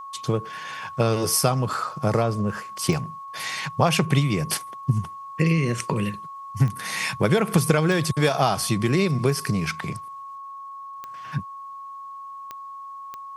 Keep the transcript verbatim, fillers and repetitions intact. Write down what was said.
э, самых разных тем. Маша, привет. Привет, Коля. Во-первых, поздравляю тебя, а, с юбилеем, б, с книжкой.